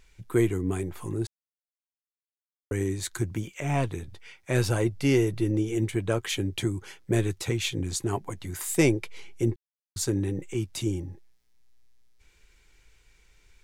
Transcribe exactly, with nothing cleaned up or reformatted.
greater mindfulness. Phrase could be added, as I did in the introduction to Meditation is Not What You Think in two thousand eighteen.